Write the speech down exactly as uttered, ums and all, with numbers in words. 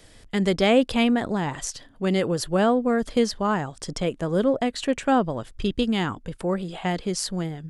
And the day came at last when it was well worth his while to take the little extra trouble of peeping out before he had his swim.